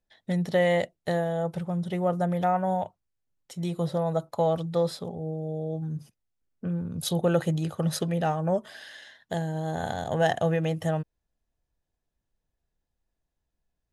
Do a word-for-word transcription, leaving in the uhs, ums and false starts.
Mentre eh, per quanto riguarda Milano, ti dico, sono d'accordo su, mm, su quello che dicono su Milano. Eh, vabbè, ovviamente non